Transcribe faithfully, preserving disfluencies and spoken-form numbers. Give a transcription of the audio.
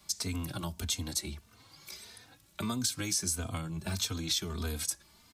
an opportunity. Amongst races that are naturally short-lived,